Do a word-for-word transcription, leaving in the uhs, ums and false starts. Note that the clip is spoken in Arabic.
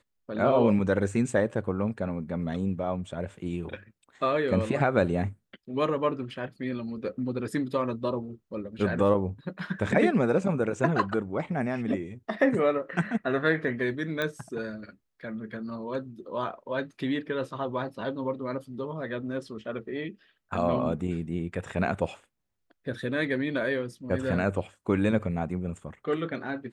فاللي اه، هو والمدرسين ساعتها كلهم كانوا متجمعين بقى ومش عارف ايه و... ايوه كان في والله. هبل يعني. ومره برضو مش عارف مين، لما المد- المدرسين بتوعنا اتضربوا ولا مش عارف. اتضربوا. تخيل مدرسة مدرسينها بيتضربوا، واحنا هنعمل ايه؟ ايوه انا انا فاكر كان جايبين ناس، آه، كان كان واد واد كبير كده، صاحب واحد صاحبنا برضو معانا في الدفعه، جاب ناس ومش عارف ايه اه اه، انهم. دي دي كانت خناقة تحفة. كانت خناقه جميله، ايوه اسمه ايه كانت خناقة ده. تحفة، كلنا كنا قاعدين بنتفرج. كله كان قاعد